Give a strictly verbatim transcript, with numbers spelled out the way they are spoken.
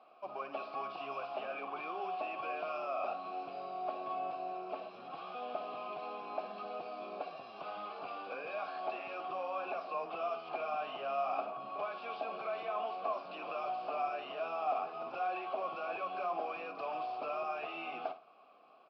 Что бы ни случилось, я люблю тебя. Эх ты, доля солдатская, по чужим краям устал скидаться я. Далеко-далеко мой дом стоит.